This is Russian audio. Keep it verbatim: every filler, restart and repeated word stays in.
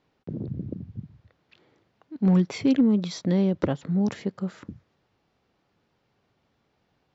мультфильмы диснея про смурфиков